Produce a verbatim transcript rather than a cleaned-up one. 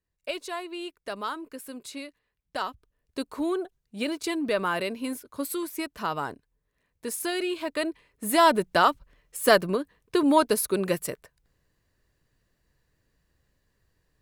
H I V یِکۍ تمام قٕسم چھِ تپھ تہٕ خوٗن یِنہٕ چین بٮ۪مارین ہٕنٛز خصوٗصیت تھاوان، تہٕ سٲری ہٮ۪کن زیادٕ تپھ، صدمہٕ تہٕ موتس کُن گٔژھتھ۔